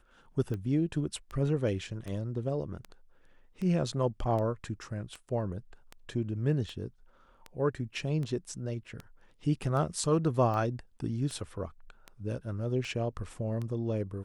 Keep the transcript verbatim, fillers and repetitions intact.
with a view to its preservation and development. He has no power to transform it, to diminish it, or to change its nature. He cannot so divide the usufruct that another shall perform the labor